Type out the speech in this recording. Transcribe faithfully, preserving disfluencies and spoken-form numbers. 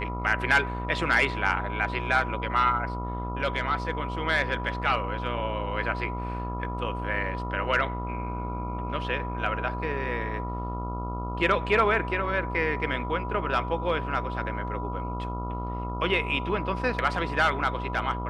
Al final es una isla, en las islas lo que más lo que más se consume es el pescado, eso es así. Entonces, pero bueno, no sé, la verdad es que quiero quiero ver, quiero ver qué, qué me encuentro, pero tampoco es una cosa que me preocupe mucho. Oye, ¿y tú entonces vas a visitar alguna cosita más?